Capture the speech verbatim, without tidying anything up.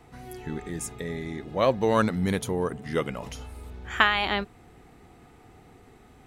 who is a Wildborn Minotaur Juggernaut. Hi, I'm